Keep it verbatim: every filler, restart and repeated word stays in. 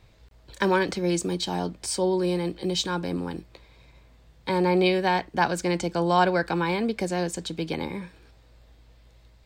I wanted to raise my child solely in Anishinaabemowin. And I knew that that was going to take a lot of work on my end because I was such a beginner.